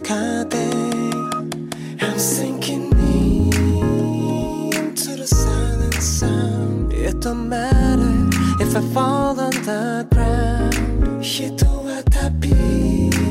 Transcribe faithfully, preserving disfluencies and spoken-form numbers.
I'm sinking into the silent sound. It don't matter if I fall on the ground.